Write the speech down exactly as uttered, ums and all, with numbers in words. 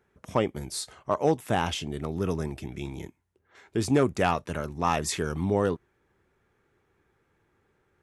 appointments are old-fashioned and a little inconvenient. There's no doubt that our lives here are more